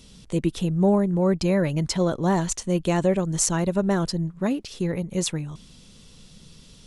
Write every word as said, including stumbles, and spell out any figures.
They became more and more daring until at last they gathered on the side of a mountain right here in Israel.